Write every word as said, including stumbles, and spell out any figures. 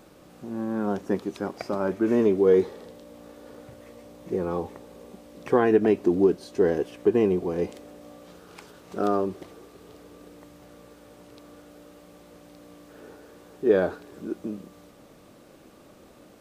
Well, I think it's outside, but anyway, you know, trying to make the wood stretch. But anyway, um, yeah,